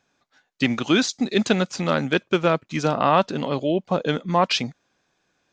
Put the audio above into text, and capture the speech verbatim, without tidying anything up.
Dem größten internationalen Wettbewerb dieser Art in Europa im Marching.